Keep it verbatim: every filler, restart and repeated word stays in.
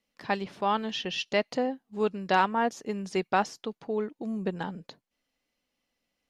Kalifornische Städte wurden damals in Sebastopol umbenannt.